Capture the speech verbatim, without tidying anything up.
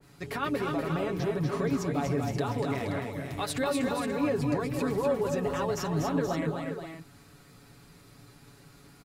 The comedy about a man driven crazy by his doppelganger. Australian-born Mia's breakthrough role was in Alice in Wonderland.